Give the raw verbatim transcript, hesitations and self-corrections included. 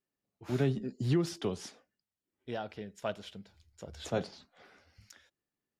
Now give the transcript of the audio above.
Oder Justus. Ja, okay, zweites stimmt. Zweites. Zweites.